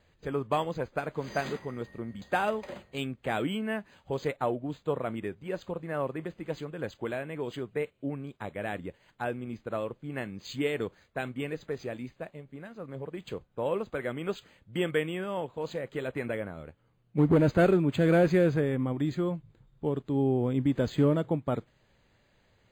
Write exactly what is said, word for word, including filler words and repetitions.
Se los vamos a estar contando con nuestro invitado en cabina, José Augusto Ramírez Díaz, coordinador de investigación de la Escuela de Negocios de Uniagraria, administrador financiero, también especialista en finanzas, mejor dicho, todos los pergaminos. Bienvenido, José, aquí a la Tienda Ganadora. Muy buenas tardes, muchas gracias, eh, Mauricio, por tu invitación a compartir